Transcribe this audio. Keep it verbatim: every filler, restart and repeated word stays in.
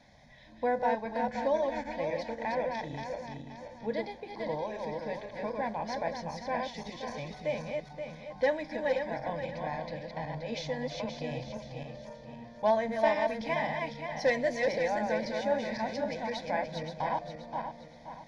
whereby we control over players with arrow keys. Wouldn't it be cool if we could program our sprites from scratch to do the same thing? Then we could make our own interactive animations and games. Well, in fact, we can. So in this video, I'm going to show you how to make your sprite move up,